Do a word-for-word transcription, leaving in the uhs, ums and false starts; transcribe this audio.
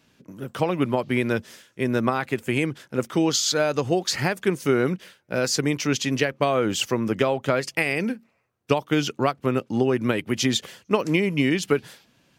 Collingwood might be in the in the market for him. And, of course, uh, the Hawks have confirmed uh, some interest in Jack Bowes from the Gold Coast and Dockers ruckman Lloyd Meek, which is not new news, but